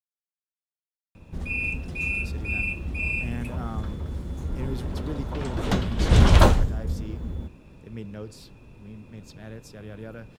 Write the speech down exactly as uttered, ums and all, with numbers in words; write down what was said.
And um, it was it's really cool. Archive, see, they made notes, we made some edits, yada yada yada.